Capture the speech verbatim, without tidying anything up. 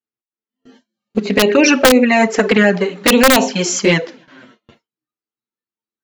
У тебя тоже появляются гряды? Первый раз есть свет.